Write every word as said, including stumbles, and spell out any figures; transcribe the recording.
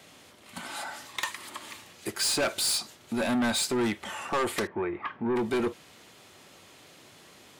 accepts the M S three perfectly. A little bit of